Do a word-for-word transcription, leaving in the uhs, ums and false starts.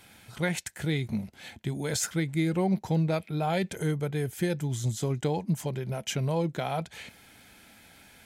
Recht kriegen. Die U S-Regierung kundert Leid über die viertausend Soldaten von der Nationalguard,